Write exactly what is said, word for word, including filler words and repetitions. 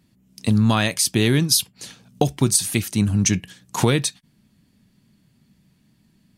in my experience, upwards of fifteen hundred quid.